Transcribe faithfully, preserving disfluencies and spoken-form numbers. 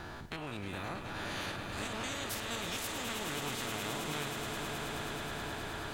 병원입니다. 네, 우리 지금 이십 분 정도 열고 있잖아요.